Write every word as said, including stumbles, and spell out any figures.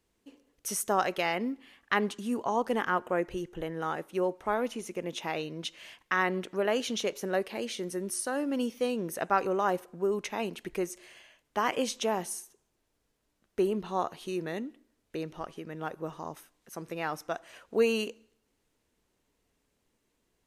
to start again, and you are going to outgrow people in life. Your priorities are going to change, and relationships and locations and so many things about your life will change, because that is just being part human, being part human, like we're half something else, but we